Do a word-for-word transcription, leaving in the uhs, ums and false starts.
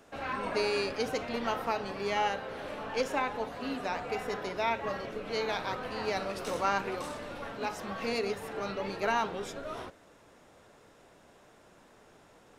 De ese clima familiar, esa acogida que se te da cuando tú llegas aquí a nuestro barrio, las mujeres cuando migramos.